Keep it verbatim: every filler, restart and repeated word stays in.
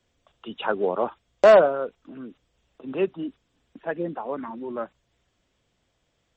di chagoro eh dinde di sagen dawo nangula